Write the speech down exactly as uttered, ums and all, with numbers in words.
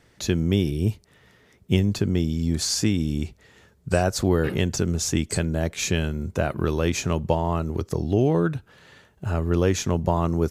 to me, into me, you see, that's where intimacy, connection, that relational bond with the Lord, uh, relational bond with